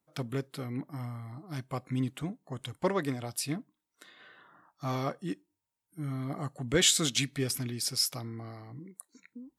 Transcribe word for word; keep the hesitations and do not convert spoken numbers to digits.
таблет а, iPad mini-то, който е първа генерация, а, и, а, ако беше с джи пи ес, нали, с там а,